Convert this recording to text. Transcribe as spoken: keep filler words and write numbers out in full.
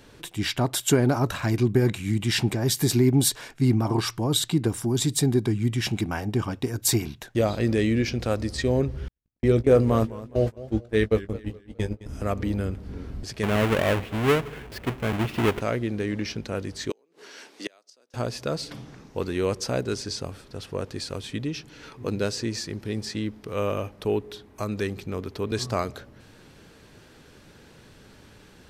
Die Stadt zu einer Art Heidelberg jüdischen Geisteslebens, wie Maroš Borski, der Vorsitzende der jüdischen Gemeinde, heute erzählt. Ja, in der jüdischen Tradition pilgert man auf Gräber von wichtigen Rabbinern. Das ist genauso auch hier. Es gibt einen wichtigen Tag in der jüdischen Tradition. Jahrzeit heißt das, oder Jahrzeit, das, ist auf, das Wort ist aus Jüdisch. Und das ist im Prinzip äh, Todandenken oder Todestag.